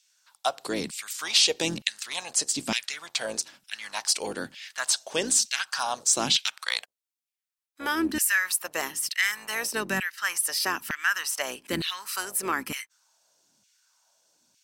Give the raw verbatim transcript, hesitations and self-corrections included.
Upgrade for free shipping and three sixty-five day returns on your next order. That's quince.com slash upgrade. Mom deserves the best, and there's no better place to shop for Mother's Day than Whole Foods Market.